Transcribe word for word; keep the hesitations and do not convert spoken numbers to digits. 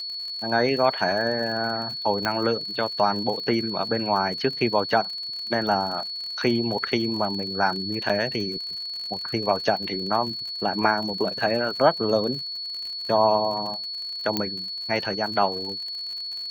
Anh ấy có thể ờ, hồi năng lượng cho toàn bộ team ở bên ngoài trước khi vào trận, nên là khi một khi mà mình làm như thế thì một khi vào trận thì nó lại mang một lợi thế rất lớn cho cho mình ngay thời gian đầu.